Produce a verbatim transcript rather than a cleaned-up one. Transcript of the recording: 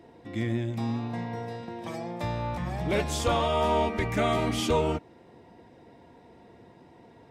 again. Let's all become so